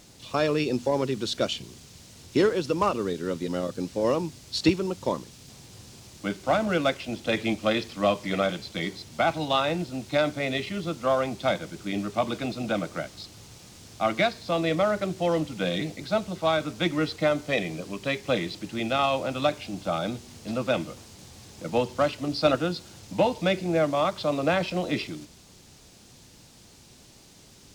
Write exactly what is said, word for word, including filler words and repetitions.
highly informative discussion. Here is the moderator of the American Forum, Stephen McCormick. With primary elections taking place throughout the United States, battle lines and campaign issues are drawing tighter between Republicans and Democrats. Our guests on the American Forum today exemplify the vigorous campaigning that will take place between now and election time in November. They're both freshman senators, both making their marks on the national issues.